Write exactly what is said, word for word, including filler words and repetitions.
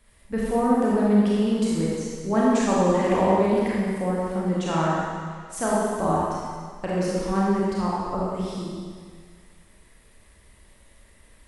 Before the women came to it, one trouble had already come forth from the jar, self-bought, but was upon the top of the heap.